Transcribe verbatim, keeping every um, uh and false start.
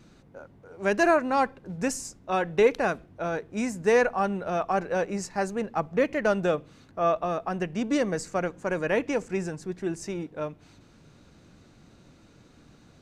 uh, whether or not this uh, data uh, is there on uh, or uh, is has been updated on the uh, uh, on the D B M S for a, for a variety of reasons, which we will see. Um,